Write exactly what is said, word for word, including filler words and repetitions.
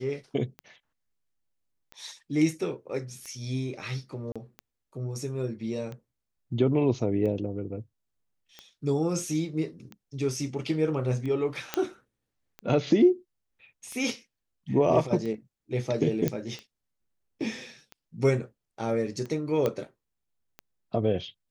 ¿Qué? Listo. Ay, sí, ay, cómo, cómo se me olvida. Yo no lo sabía, la verdad. No, sí, mi- yo sí, porque mi hermana es bióloga. ¿Ah, sí? Sí, le Wow. fallé, le fallé, le fallé. Bueno, a ver, yo tengo otra. A ver.